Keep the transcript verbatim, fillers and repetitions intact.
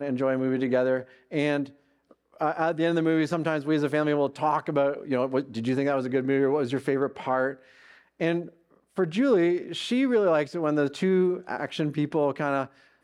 enjoy a movie together. And uh, at the end of the movie, sometimes we as a family will talk about, you know, what did you think that was a good movie, or what was your favorite part? And for Julie, she really likes it when the two action people kind of